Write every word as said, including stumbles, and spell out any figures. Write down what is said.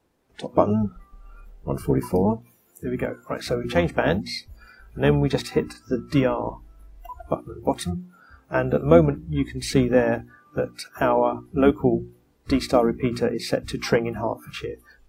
top button, one forty-four. There we go. Right, so we change bands, and then we just hit the D R button at the bottom, and at the moment you can see there that our local D-Star repeater is set to Tring in Hertfordshire.